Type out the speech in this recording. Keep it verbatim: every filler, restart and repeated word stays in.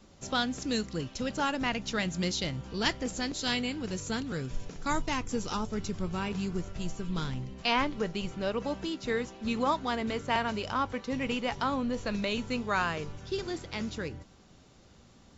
Spun smoothly to its automatic transmission. Let the sunshine in with a sunroof. Carfax is offered to provide you with peace of mind. And with these notable features, you won't want to miss out on the opportunity to own this amazing ride. Keyless entry,